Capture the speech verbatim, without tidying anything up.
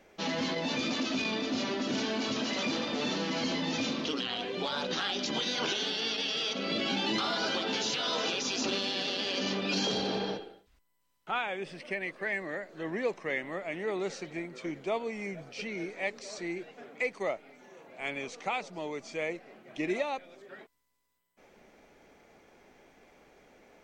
Tonight, what heights will hit? On with the showcase is hit. Hi, this is Kenny Kramer, the real Kramer, and you're listening to W G X C Acra. And as Cosmo would say, giddy up.